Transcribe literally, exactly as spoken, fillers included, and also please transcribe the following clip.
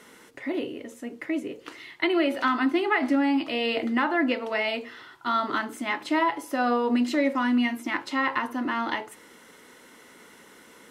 pretty. It's like crazy. Anyways, um, I'm thinking about doing a, another giveaway um, on Snapchat. So make sure you're following me on Snapchat, S M L X.